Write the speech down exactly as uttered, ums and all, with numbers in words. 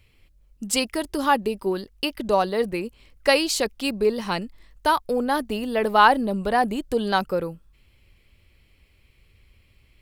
ਜੇਕਰ ਤੁਹਾਡੇ ਕੋਲ ਇੱਕ ਡਾਲਰ ਦੇ ਕਈ ਸ਼ੱਕੀ ਬਿੱਲ ਹਨ, ਤਾਂ ਉਨ੍ਹਾਂ ਦੇ ਲੜਵਾਰ ਨੰਬਰਾਂ ਦੀ ਤੁਲਨਾ ਕਰੋ।